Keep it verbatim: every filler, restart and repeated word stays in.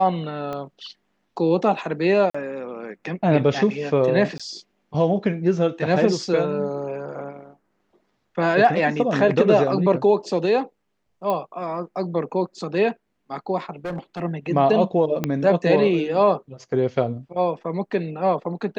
طبعا قوتها الحربية آه، كم انا يعني هي بشوف آه، تنافس هو ممكن يظهر تحالف تنافس فعلا. آه، فلا تنافس يعني طبعا تخيل الدوله زي كده أكبر امريكا، قوة اقتصادية. اه آه، أكبر قوة اقتصادية مع قوة حربية محترمة مع جدا. اقوى من ده اقوى بالتالي اه العسكريه فعلا. اه فممكن اه فممكن